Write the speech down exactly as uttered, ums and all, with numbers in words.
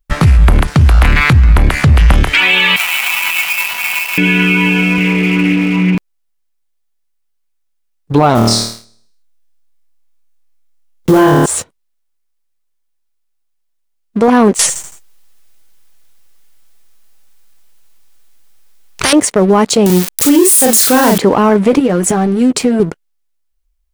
Blouse. Blouse. Blouse. Thanks for watching. Please subscribe to our videos on YouTube.